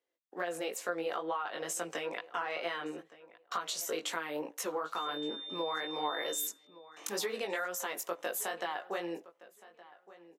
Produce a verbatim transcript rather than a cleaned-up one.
resonates for me a lot and is something I am consciously trying to work on more and more is I was reading a neuroscience book that said that when